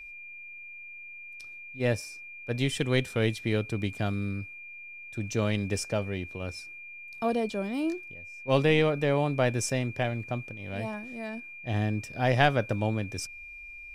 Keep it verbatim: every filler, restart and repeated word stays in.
Yes, but you should wait for H B O to become to join Discovery Plus. Oh, they're joining? Yes. Well, they are they're owned by the same parent company, right? Yeah, yeah. And I have at the moment this